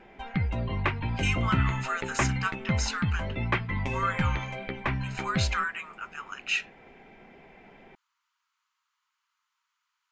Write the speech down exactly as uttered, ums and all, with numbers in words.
He won over the seductive serpent Orion before starting a village.